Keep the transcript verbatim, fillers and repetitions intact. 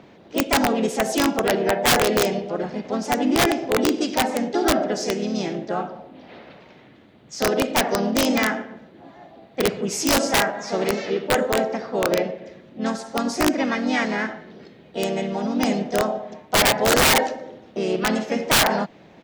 Esta movilización por la libertad de Belén, por las responsabilidades políticas en todo el procedimiento, sobre esta condena prejuiciosa sobre el cuerpo de esta joven, nos concentre mañana en el monumento para poder eh, manifestarnos.